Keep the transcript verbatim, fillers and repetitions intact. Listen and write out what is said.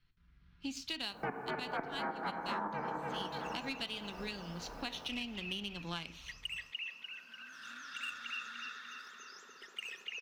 He stood up, and by the time he went back to his seat, everybody in the room was questioning the meaning of life.